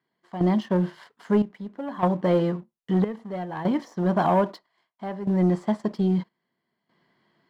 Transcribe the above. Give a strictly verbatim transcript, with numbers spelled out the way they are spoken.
financial free people, how they live their lives without having the necessity